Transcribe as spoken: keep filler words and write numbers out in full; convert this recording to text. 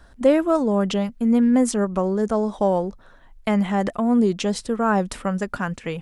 They were lodging in a miserable little hole, and had only just arrived from the country.